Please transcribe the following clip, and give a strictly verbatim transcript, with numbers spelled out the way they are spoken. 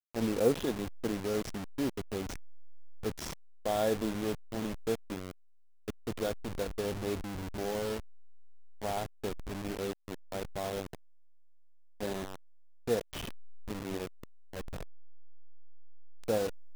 And the ocean is pretty worrisome too, because it's by the year twenty fifty, it's projected that there may be more plastic in the ocean by volume than fish in the ocean. So